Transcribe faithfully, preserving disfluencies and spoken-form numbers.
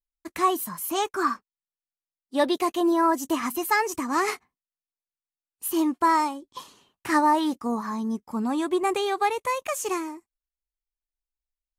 海藻聖子。呼びかけに応じて馳せ参じたわ。先輩、可愛い後輩にこの呼び名で呼ばれたいかしら。